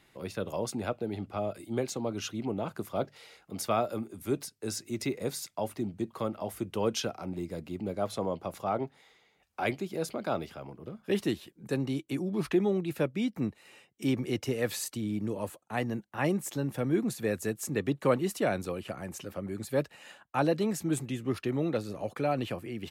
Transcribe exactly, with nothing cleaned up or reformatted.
euch da draußen. Ihr habt nämlich ein paar E-Mails nochmal geschrieben und nachgefragt. Und zwar ähm, wird es E T Fs auf dem Bitcoin auch für deutsche Anleger geben. Da gab es nochmal ein paar Fragen. Eigentlich erstmal gar nicht, Raimund, oder? Richtig, denn die E U-Bestimmungen, die verbieten eben E T Fs, die nur auf einen einzelnen Vermögenswert setzen. Der Bitcoin ist ja ein solcher einzelner Vermögenswert. Allerdings müssen diese Bestimmungen, das ist auch klar, nicht auf ewig